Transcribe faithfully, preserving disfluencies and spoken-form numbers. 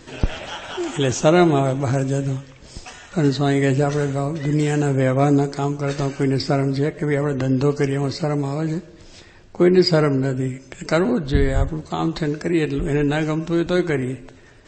એટલે શરમ આવે બહાર જતો. અને સ્વામી કહે છે આપણે દુનિયાના વ્યવહારના કામ કરતા કોઈને શરમ છે કે ભાઈ આપણે ધંધો કરીએ એમાં શરમ આવે છે? કોઈને શરમ નથી. કરવું જ જોઈએ, આપણું કામ છે ને કરીએ એટલું. એને ના ગમતું હોય તોય કરીએ.